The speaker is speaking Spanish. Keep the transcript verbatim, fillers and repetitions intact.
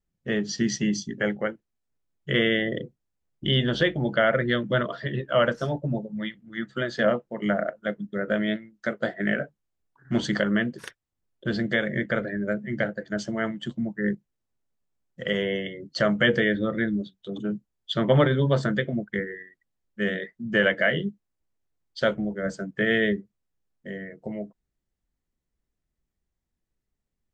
Eh, sí, sí, sí, tal cual. Eh, y no sé, como cada región, bueno, ahora estamos como muy, muy influenciados por la, la cultura también cartagenera, musicalmente. Entonces en, Car- en Cartagena, en Cartagena se mueve mucho como que eh, champeta y esos ritmos. Entonces son como ritmos bastante como que de, de la calle, o sea, como que bastante, eh, como